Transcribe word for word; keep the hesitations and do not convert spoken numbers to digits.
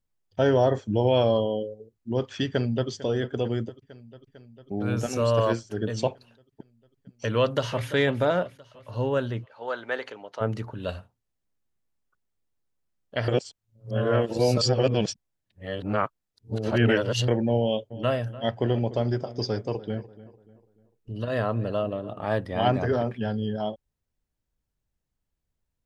ايوه عارف اللي هو الواد فيه كان لابس طاقية كده بيضة ودانه بالظبط. مستفزة كده ال... صح؟ الواد ده حرفيا بقى هو اللي هو الملك المطاعم دي كلها. احنا بس آه، هو بص. مستفز ولا يعني نعم. مدير يا يعني باشا. مستغرب ان هو لا يا مع كل المطاعم دي تحت سيطرته يعني. لا يا عم، لا لا لا، عادي ما عادي عندك على فكرة. يعني